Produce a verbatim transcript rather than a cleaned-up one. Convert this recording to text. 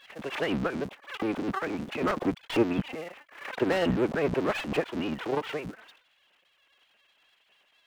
At the same moment, Stephen Crane came up with Jimmy Chair, the man who had made the Russian-Japanese War famous.